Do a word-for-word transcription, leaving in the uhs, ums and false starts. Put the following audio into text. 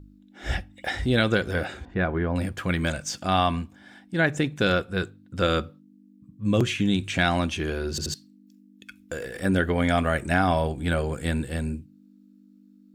You know, the, the, yeah, we only have twenty minutes. Um, you know, I think the, the, the most unique challenge is, and they're going on right now, you know, in, in